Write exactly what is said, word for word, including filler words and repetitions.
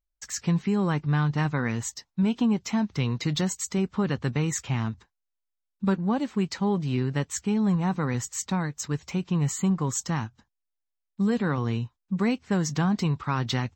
can feel like Mount Everest, making it tempting to just stay put at the base camp. But what if we told you that scaling Everest starts with taking a single step? Literally, break those daunting projects